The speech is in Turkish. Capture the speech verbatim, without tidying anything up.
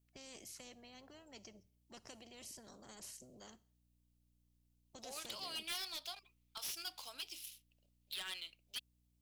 de sevmeyen görmedim. Bakabilirsin ona aslında. O da orada söylüyor. Oynayan adam aslında komedi yani